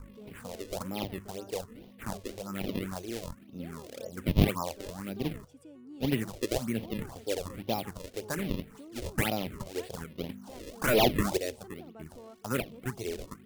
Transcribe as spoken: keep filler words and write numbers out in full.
formati comunque con una adrenalina in una gruppo, invece queste bambine sono ancora ospitati perfettamente, imparano come sono bene, tra l'altro in diretta per il video. Allora, ti chiedo,